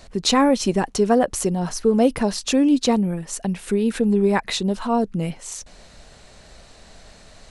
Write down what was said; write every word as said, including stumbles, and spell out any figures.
The charity that develops in us will make us truly generous and free from the reaction of hardness.